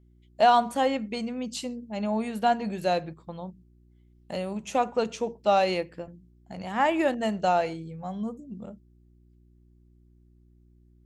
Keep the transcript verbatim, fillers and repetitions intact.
E, Antalya benim için hani o yüzden de güzel bir konum. Hani uçakla çok daha yakın. Hani her yönden daha iyiyim, anladın mı?